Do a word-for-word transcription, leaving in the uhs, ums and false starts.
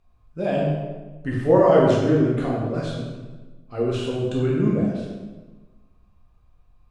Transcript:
Then, before I was really convalescent, I was sold to a new medicine.